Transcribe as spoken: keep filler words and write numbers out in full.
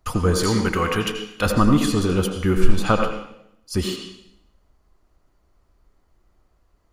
Introversion bedeutet, dass man nicht so sehr das Bedürfnis hat, sich